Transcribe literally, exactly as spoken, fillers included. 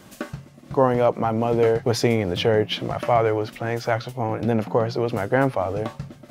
Growing up, my mother was singing in the church, my father was playing saxophone, and then of course it was my grandfather.